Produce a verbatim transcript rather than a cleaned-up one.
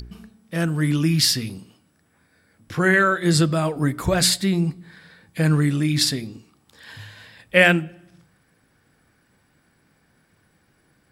and releasing. Prayer is about requesting and releasing. And